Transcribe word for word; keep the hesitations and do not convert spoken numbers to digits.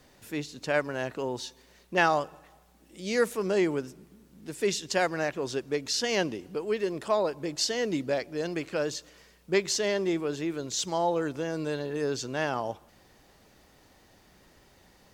Feast of Tabernacles. Now, you're familiar with the Feast of Tabernacles at Big Sandy, but we didn't call it Big Sandy back then because Big Sandy was even smaller then than it is now.